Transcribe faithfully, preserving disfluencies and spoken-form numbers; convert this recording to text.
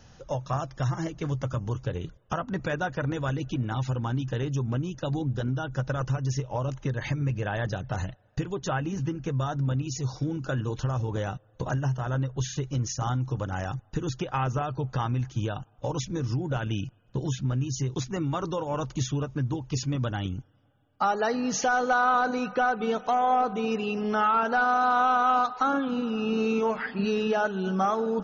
औकात कहाँ है कि वो तकब्बुर करे और अपने पैदा करने वाले की नाफरमानी करे, जो मनी का वो गंदा कतरा था जिसे औरत के रहम में गिराया जाता है, फिर वो चालीस दिन के बाद मनी से खून का लोथड़ा हो गया तो अल्लाह ताला ने उससे इंसान को बनाया, फिर उसके आज़ा को कामिल किया और उसमें रूह डाली, तो उस मनी से उसने मर्द और औरत की सूरत में दो किस्में बनाई। अलैसा ज़ालिका बिक़ादिरिन अला अन युह्यियल मौत,